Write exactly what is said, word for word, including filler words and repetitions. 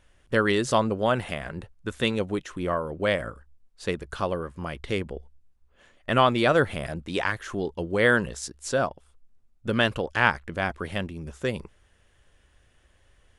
There is, on the one hand, the thing of which we are aware, say the color of my table, and on the other hand, the actual awareness itself, the mental act of apprehending the thing.